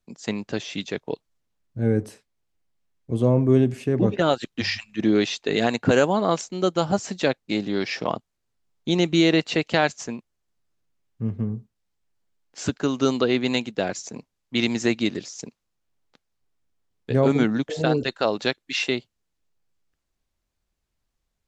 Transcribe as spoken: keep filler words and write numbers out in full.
seni taşıyacak olan. Evet. O zaman böyle bir şeye Bu bak. birazcık düşündürüyor işte. Yani karavan aslında daha sıcak geliyor şu an. Yine bir yere çekersin, Hı hı. sıkıldığında evine gidersin, birimize gelirsin ve Ya bu ömürlük sende kalacak bir şey.